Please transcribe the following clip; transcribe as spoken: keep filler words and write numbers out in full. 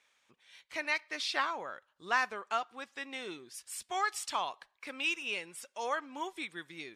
Connect the shower, lather up with the news, sports talk, comedians, or movie reviews.